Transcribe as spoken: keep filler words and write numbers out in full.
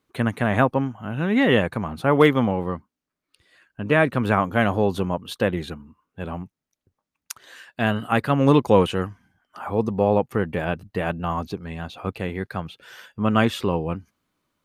Can I can I help him? I said, yeah, yeah, come on. So I wave him over. And Dad comes out and kind of holds him up and steadies him, you know. And I come a little closer. I hold the ball up for Dad. Dad nods at me. I said, okay, here comes. I'm a nice slow one.